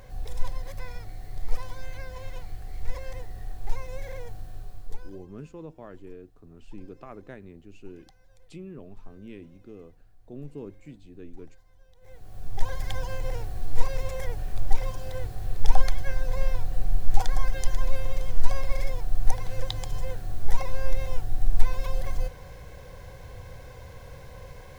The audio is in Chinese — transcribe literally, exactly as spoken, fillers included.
我们说的华尔街可能是一个大的概念，就是金融行业一个工作聚集的一个。